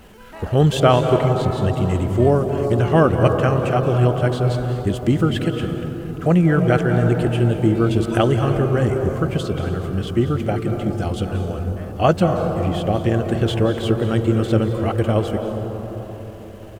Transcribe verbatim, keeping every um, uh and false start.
For home-style cooking since nineteen eighty-four, in the heart of uptown Chapel Hill, Texas, is Beaver's Kitchen. twenty-year veteran in the kitchen at Beaver's is Alejandro Ray, who purchased the diner from Miss Beaver's back in two thousand one. Odds are, if you stop in at the historic circa nineteen oh seven Crockett House